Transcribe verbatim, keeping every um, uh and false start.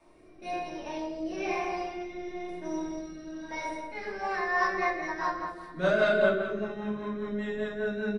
ما لكم من